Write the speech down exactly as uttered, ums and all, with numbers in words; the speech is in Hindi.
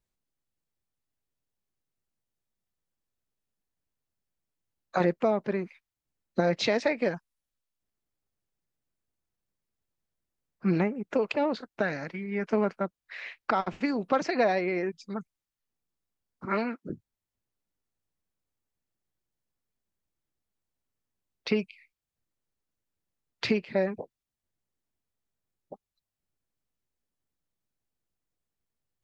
अरे बाप रे। चेस है क्या? नहीं तो क्या हो सकता है यार, ये तो मतलब काफी ऊपर से गया ये मतलब। हाँ। ठीक। ठीक है।